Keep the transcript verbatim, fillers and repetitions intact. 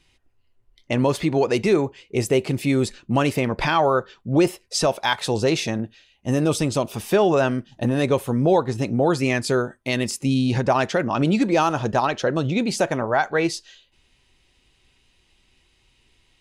And most people, what they do is they confuse money, fame, or power with self-actualization. And then those things don't fulfill them. And then they go for more because they think more is the answer. And it's the hedonic treadmill. I mean, you could be on a hedonic treadmill. You could be stuck in a rat race